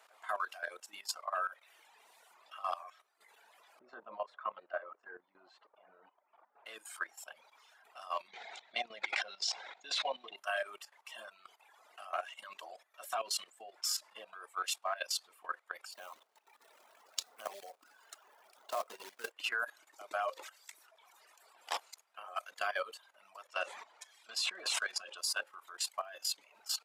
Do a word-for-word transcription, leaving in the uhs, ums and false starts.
power diodes. These are uh, these are the most common diodes. They're used in everything, um, mainly because this one little diode can uh, handle a thousand volts in reverse bias before it breaks down. Now we'll talk a little bit here about uh, a diode and what that mysterious phrase I just said, reverse bias, means.